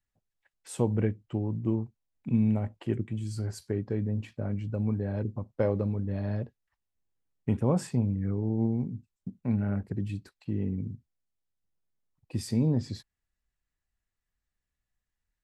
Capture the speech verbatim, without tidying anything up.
sobretudo naquilo que diz respeito à identidade da mulher, o papel da mulher. Então, assim, eu acredito que, que sim, nesses